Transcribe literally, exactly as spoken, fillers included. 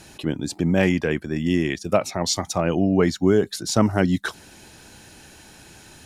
argument that's been made over the years that that's how satire always works, that somehow you